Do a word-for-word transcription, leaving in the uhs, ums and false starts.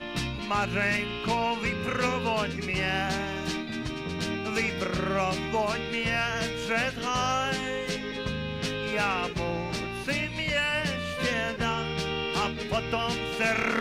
Mařenko, vyprovoď mě, vyprovoď mě před háj. Já musím ještě dát a potom se